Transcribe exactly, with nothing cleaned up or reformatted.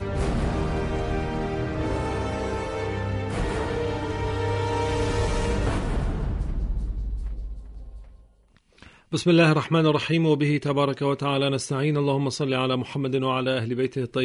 بسم الله الرحمن الرحيم وبه تبارك وتعالى نستعين اللهم صل على محمد وعلى أهل بيته الطيبين